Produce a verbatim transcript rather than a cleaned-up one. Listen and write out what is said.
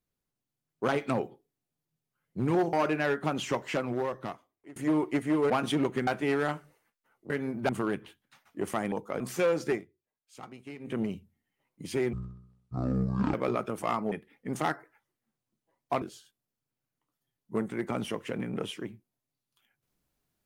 right now. No ordinary construction worker. If you, if you, once you look in that area, when down for it, you find worker. On Thursday, Sabi came to me. He said, we have a lot of arm. In fact, others going to the construction industry.